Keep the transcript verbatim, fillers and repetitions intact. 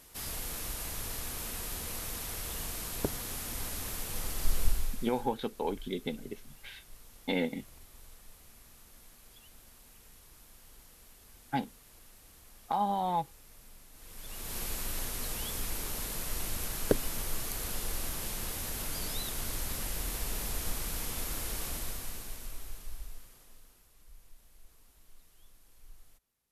両方ちょっと追い切れてないですね。えー、はい。ああ、